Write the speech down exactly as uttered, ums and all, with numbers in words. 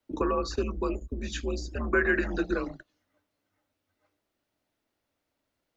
colossal bulk which was embedded in the ground.